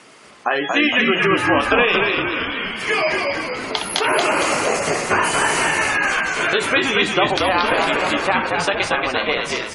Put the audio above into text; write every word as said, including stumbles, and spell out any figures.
I think you could use more training. This basically is double tap. You tap the second time when it hits.